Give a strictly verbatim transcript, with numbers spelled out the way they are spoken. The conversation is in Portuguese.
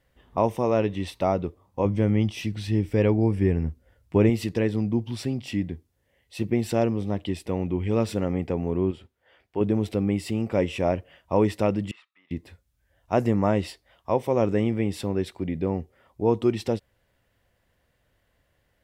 Ao falar de Estado, obviamente Chico se refere ao governo, porém se traz um duplo sentido. Se pensarmos na questão do relacionamento amoroso, podemos também se encaixar ao estado de espírito. Ademais, ao falar da invenção da escuridão, o autor está